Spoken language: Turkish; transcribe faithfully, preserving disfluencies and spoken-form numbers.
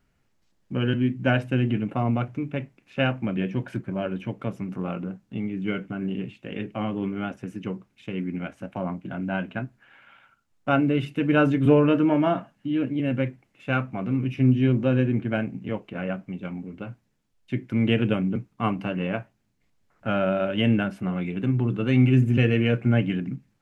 Böyle bir derslere girdim falan, baktım pek şey yapmadı ya, çok sıkılardı, çok kasıntılardı. İngilizce öğretmenliği işte, Anadolu Üniversitesi çok şey bir üniversite falan filan derken. Ben de işte birazcık zorladım ama y- yine pek şey yapmadım. Üçüncü yılda dedim ki ben yok ya, yapmayacağım burada. Çıktım, geri döndüm Antalya'ya. Ee, yeniden sınava girdim. Burada da İngiliz Dili Edebiyatı'na girdim.